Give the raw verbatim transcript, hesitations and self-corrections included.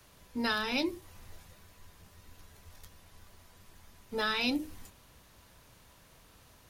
nine, nine,